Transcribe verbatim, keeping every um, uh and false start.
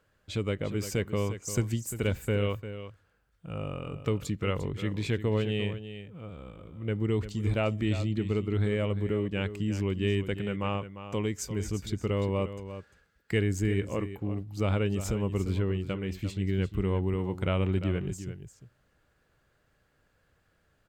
že tak, abys že tak, jako abys se víc se trefil, trefil uh, tou přípravou, že když jako oni uh, nebudou chtít hrát běžný dobrodruhy, ale budou nějaký zloději, tak nemá tolik smysl připravovat krizi orků za hranicema, protože oni tam nejspíš nikdy nepůjdou a budou okrádat lidi ve městě.